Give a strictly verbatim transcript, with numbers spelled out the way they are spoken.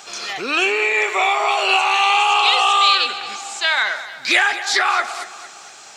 today. Leave her alone! Excuse me, sir. Get your